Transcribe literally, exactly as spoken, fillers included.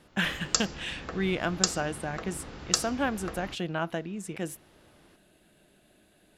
re-emphasize that because sometimes it's actually not that easy because